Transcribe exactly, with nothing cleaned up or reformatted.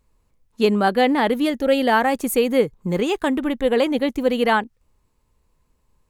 என் மகன் அறிவியல் துறையில் ஆராய்ச்சி செய்து நிறைய கண்டுபிடிப்புகளை நிகழ்த்தி வருகிறான்.